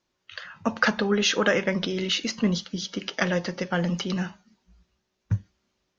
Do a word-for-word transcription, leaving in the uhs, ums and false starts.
Ob katholisch oder evangelisch, ist mir nicht wichtig, erläuterte Valentina.